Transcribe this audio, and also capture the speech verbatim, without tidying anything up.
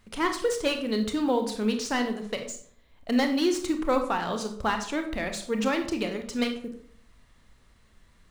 A cast was taken in two molds from each side of the face, and then these two profiles of plaster of Paris were joined together to make the